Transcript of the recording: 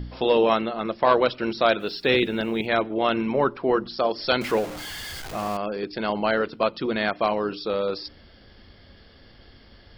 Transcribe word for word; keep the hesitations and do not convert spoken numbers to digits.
flow on the, on the far western side of the state, and then we have one more towards south central. Uh, it's in Elmira. It's about two and a half hours uh,